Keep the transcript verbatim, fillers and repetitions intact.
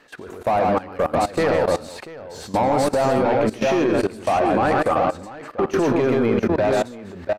with five micron scales. Smallest value I can choose is five microns, which will give me the best